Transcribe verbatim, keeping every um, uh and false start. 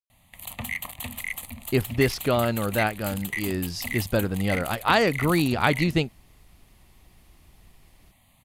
if this gun or that gun is is better than the other. I, I agree. I do think